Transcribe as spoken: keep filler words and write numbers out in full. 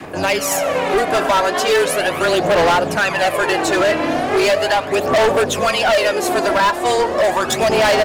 A nice group of volunteers that have really put a lot of time and effort into it. We ended up with over twenty items for the raffle, over twenty items